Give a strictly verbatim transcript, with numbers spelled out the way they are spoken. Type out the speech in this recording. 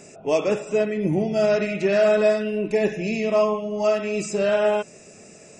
وبث منهما رجالا كثيرا ونساء